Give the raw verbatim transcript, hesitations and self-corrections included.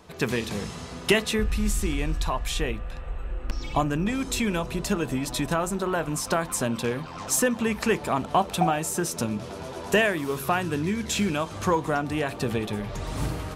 Activator. Get your P C in top shape. On the new TuneUp Utilities two thousand eleven Start Center, simply click on Optimize System. There you will find the new TuneUp Program Deactivator.